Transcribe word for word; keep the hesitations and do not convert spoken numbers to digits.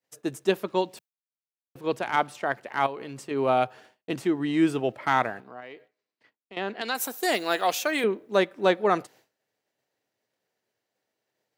that's difficult to, difficult to abstract out into uh, into a reusable pattern, right? And and that's the thing. Like I'll show you like like what I'm.